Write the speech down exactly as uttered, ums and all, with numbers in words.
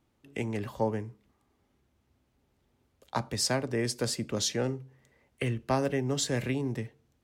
en el joven. A pesar de esta situación, el padre no se rinde